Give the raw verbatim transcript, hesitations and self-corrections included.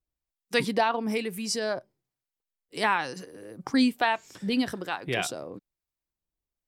dat je daarom hele vieze ja, prefab dingen gebruikt ja. of zo.